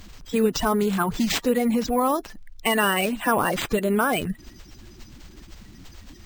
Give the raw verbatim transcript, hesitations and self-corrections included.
He would tell me how he stood in his world, and I how I stood in mine.